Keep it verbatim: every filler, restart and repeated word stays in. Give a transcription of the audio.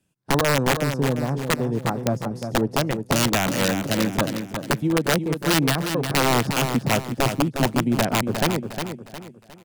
Hello and welcome to the Nashville Daily Podcast. I'm Stuart Demick, and I'm Aaron Pennington. If you would like a free Nashville Predators hockey puck this week, we'll give you that opportunity.